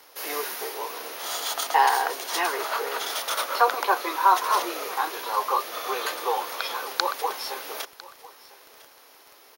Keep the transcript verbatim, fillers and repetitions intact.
Beautiful woman. And very pretty. Tell me, Kathleen, how, how he and Adele got really launched. What, what sense of